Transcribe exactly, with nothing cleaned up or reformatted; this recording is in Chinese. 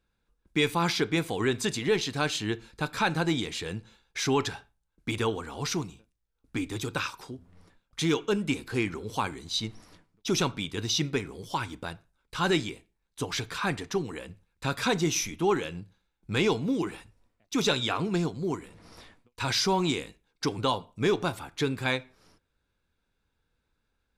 边发誓边否认自己认识他时，他看他的眼神，说着：“彼得，我饶恕你。”彼得就大哭。只有恩典可以融化人心，就像彼得的心被融化一般。他的眼总是看着众人，他看见许多人，没有牧人，就像羊没有牧人。他双眼肿到没有办法睁开。